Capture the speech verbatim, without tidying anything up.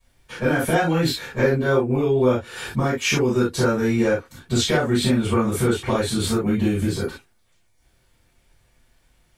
and our families, and uh, we'll uh, make sure that uh, the uh, Discovery Centre is one of the first places that we do visit.